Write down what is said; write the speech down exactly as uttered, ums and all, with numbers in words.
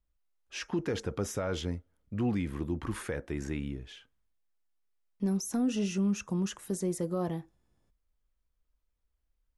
Escuta esta passagem do livro do profeta Isaías. Não são jejuns como os que fazeis agora.